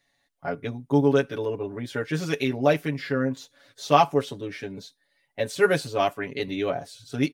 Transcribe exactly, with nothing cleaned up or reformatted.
I Googled it, did a little bit of research. This is a life insurance software solutions and services offering in the U S. So the,